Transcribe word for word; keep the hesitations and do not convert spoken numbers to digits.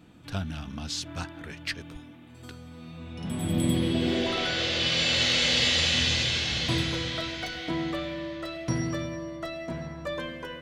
تنم از بهر چه بود.